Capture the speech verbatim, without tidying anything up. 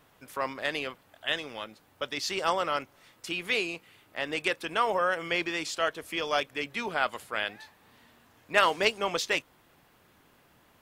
from any of anyone, but they see Ellen on T V and they get to know her, and maybe they start to feel like they do have a friend. Now, make no mistake,